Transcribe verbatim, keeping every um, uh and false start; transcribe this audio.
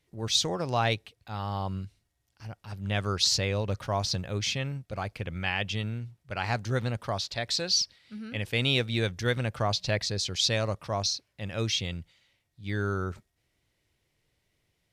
we're sort of like, um, I don't, I've never sailed across an ocean, but I could imagine, but I have driven across Texas. Mm-hmm. And if any of you have driven across Texas or sailed across an ocean, you're